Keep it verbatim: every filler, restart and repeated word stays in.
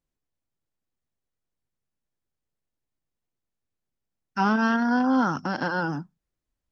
อ่าอ่าอ่า